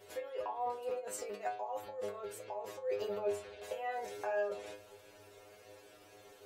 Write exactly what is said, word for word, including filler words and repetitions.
really all meeting us. So you get all four books, all four ebooks, and um,